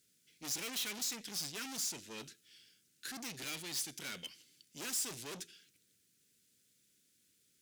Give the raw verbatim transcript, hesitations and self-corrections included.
Israelul și-a avut să intereseze. Ia mă să văd cât de gravă este treaba. Ia să văd